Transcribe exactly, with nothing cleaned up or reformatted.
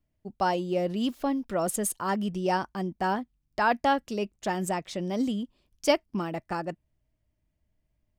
ರೂಪಾಯಿಯ refund process ಆಗಿದೆಯಾ ಅಂತ ಟಾಟಾಕ್ಲಿಕ್ ಟ್ರಾನ್ಸಾಕ್ಷನ್ನಲ್ಲಿ ಚೆಕ್ ಮಾಡಕ್ಕಾಗತ್ತಾ?